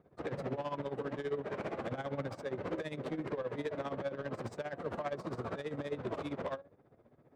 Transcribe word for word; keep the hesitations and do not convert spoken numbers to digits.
It's long overdue, and I want to say thank you to our Vietnam veterans, the sacrifices that they made to keep our